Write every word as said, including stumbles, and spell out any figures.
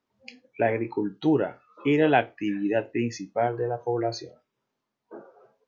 La agricultura era la actividad principal de la población.